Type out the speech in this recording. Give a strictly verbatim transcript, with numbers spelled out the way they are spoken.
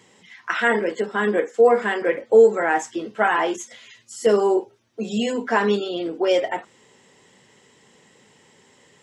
one hundred, two hundred, four hundred over asking price. So you coming in with a